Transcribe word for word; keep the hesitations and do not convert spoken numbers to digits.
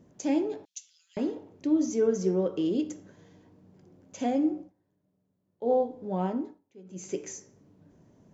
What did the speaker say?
tenth July two thousand eight, ten oh one twenty-six.